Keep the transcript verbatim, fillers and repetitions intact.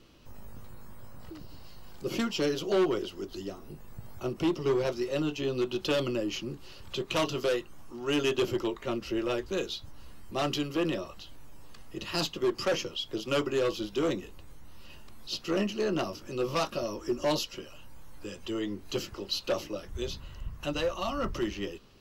The future is always with the young, and people who have the energy and the determination to cultivate really difficult country like this, mountain vineyards. It has to be precious because nobody else is doing it. Strangely enough, in the Wachau in Austria, they're doing difficult stuff like this, and they are appreciated.